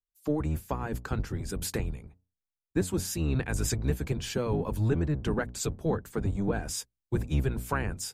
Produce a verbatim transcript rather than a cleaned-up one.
forty-five countries abstaining. This was seen as a significant show of limited direct support for the U S, with even France,